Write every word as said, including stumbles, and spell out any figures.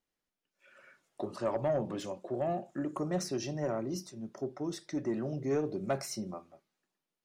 Contrairement aux besoins courants, le commerce généraliste ne propose que des longueurs de maximum.